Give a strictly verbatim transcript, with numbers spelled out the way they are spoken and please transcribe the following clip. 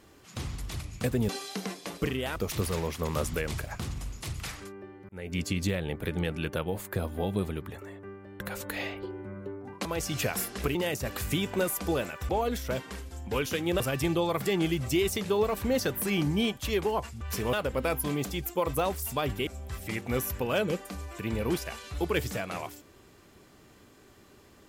Это не прям то, что заложено у нас в ДНК. Найдите идеальный предмет для того, в кого вы влюблены. Кавкей. Прямо сейчас приняйся к Fitness Planet. Больше. Больше не на один доллар в день или десять долларов в месяц и ничего. Всего надо пытаться уместить спортзал в своей Fitness Planet. Тренируйся у профессионалов.